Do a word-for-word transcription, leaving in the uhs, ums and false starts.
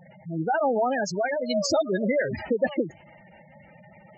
I don't want it. I said, well, I got to give you something here.